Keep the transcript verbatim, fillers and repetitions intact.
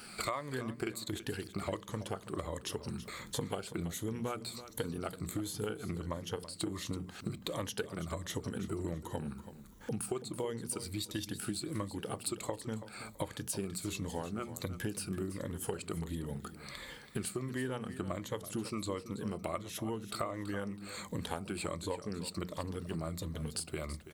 Tragen werden die Pilze durch direkten Hautkontakt oder Hautschuppen, zum Beispiel im Schwimmbad, wenn die nackten Füße im Gemeinschaftsduschen mit ansteckenden Hautschuppen in Berührung kommen. Um vorzubeugen, ist es wichtig, die Füße immer gut abzutrocknen, auch die Zehen-Zwischenräume, denn Pilze mögen eine feuchte Umgebung. In Schwimmbädern und Gemeinschaftsduschen sollten immer Badeschuhe getragen werden und Handtücher und Socken nicht mit anderen gemeinsam benutzt werden.